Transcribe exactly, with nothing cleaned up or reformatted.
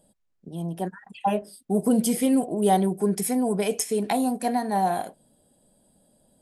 يعني كان عندي حياة، وكنت فين ويعني وكنت فين وبقيت فين ايا كان انا.